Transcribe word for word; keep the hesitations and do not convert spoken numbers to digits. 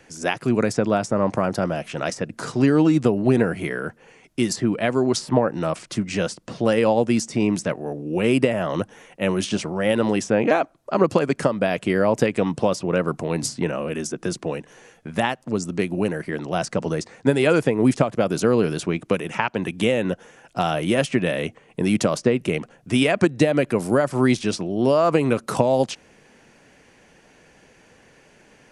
Exactly what I said last night on Primetime Action. I said clearly the winner here is whoever was smart enough to just play all these teams that were way down and was just randomly saying, yeah, I'm going to play the comeback here. I'll take them plus whatever points, you know, it is at this point. That was the big winner here in the last couple of days. And then the other thing, we've talked about this earlier this week, but it happened again uh, yesterday in the Utah State game. The epidemic of referees just loving to call